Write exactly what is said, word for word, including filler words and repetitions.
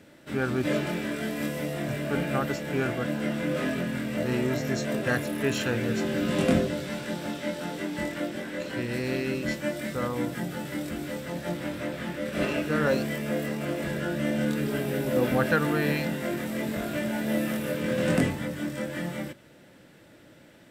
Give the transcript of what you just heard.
We are waiting. Well, not a spear, but they use this to catch fish, I guess. Okay, so here I the waterway.